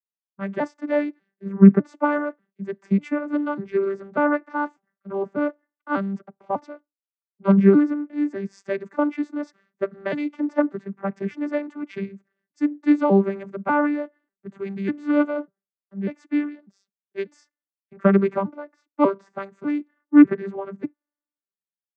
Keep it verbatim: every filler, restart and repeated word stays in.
My guest today is Rupert Spira. He's a teacher of the non-dualism direct path, an author, and a plotter. Non-dualism is a state of consciousness that many contemplative practitioners aim to achieve. It's a dissolving of the barrier between the observer and the experience. It's incredibly complex, but thankfully, Rupert is one of the